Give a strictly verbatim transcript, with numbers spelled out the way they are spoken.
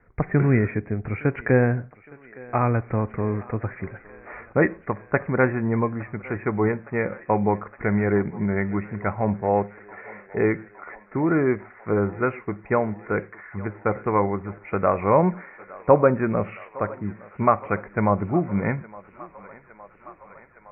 pasjonuję się tym troszeczkę, ale to, to, to za chwilę. No i to w takim razie nie mogliśmy przejść obojętnie obok premiery głośnika HomePod, który w zeszły piątek wystartował ze sprzedażą. To będzie nasz taki smaczek, temat główny.